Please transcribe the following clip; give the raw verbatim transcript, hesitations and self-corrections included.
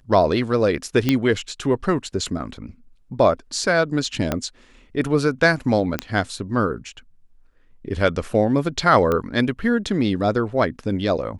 Raleigh relates that he wished to approach this mountain, but, sad mischance, it was at that moment half submerged. It had the form of a tower and appeared to me rather white than yellow.